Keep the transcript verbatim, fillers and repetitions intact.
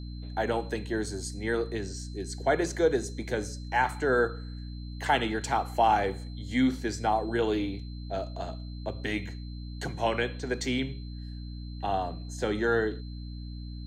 I don't think yours is near is is quite as good, is because after kind of your top five, youth is not really a, a, a big component to the team. Um, so you're